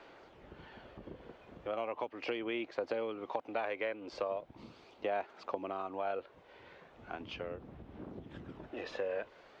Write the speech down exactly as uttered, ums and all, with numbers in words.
have another couple of three weeks, I'd say we'll be cutting that again. So yeah, it's coming on well, and sure, it's uh,